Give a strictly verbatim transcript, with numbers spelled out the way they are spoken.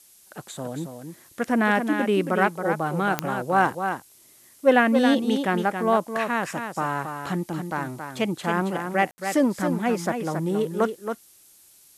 อักษรประธานาธิบดีบารักโอบามากล่าวว่าเวลานี้มีการลักลอบฆ่าสัตว์ป่าพันธุ์ต่างๆเช่นช้างและแรดซึ่งทำให้สัตว์เหล่านี้ลด